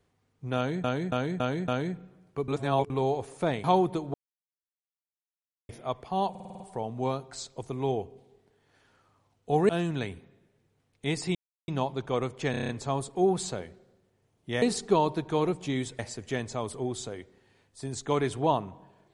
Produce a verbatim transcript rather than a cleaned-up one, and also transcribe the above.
No, no, no, no, no. But now law of faith. Hold that faith apart from works of the law. Or only, is he not the God of Gentiles also? Yes, is God the God of Jews? Yes, of Gentiles also. Since God is one,